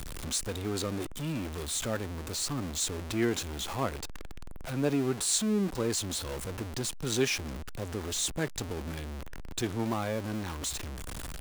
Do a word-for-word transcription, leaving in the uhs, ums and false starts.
that he was on the eve of starting with the son so dear to his heart, and that he would soon place himself at the disposition of the respectable men to whom I had announced him.